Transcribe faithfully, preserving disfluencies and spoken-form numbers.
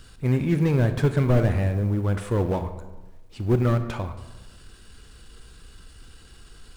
In the evening I took him by the hand and we went for a walk. He would not talk.